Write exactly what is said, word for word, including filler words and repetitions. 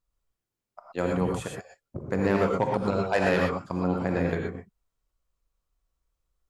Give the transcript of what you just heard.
ย้อนยุคใช่เป็นแนวแบบพวกกำลังภายในแบบกำลังภายในเลย